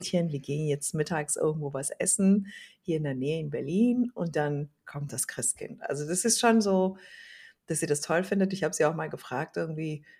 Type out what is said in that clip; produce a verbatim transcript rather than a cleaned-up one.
wir gehen jetzt mittags irgendwo was essen, hier in der Nähe in Berlin und dann kommt das Christkind. Also das ist schon so, dass sie das toll findet. Ich habe sie auch mal gefragt irgendwie,